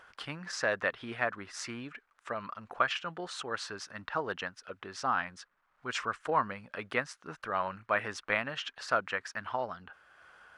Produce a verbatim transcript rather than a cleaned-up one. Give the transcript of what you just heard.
King said that he had received from unquestionable sources intelligence of designs which were forming against the throne by his banished subjects in Holland.